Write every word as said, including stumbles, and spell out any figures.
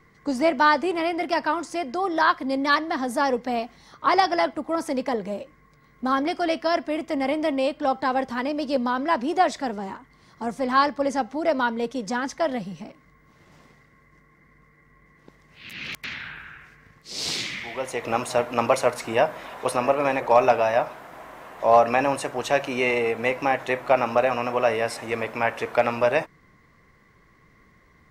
कुछ देर बाद ही नरेंद्र के अकाउंट से दो लाख निन्यानवे हजार रुपए अलग अलग टुकड़ों से निकल गए। मामले को लेकर पीड़ित नरेंद्र ने क्लॉक टावर थाने में ये मामला भी दर्ज करवाया और फिलहाल पुलिस अब पूरे मामले की जांच कर रही है। गूगल से एक नंबर सर्च किया, उस नंबर पे मैंने कॉल लगाया और मैंने उनसे पूछा कि ये मेक माई ट्रिप का नंबर है। उन्होंने बोला यस, ये मेक माई ट्रिप का नंबर है।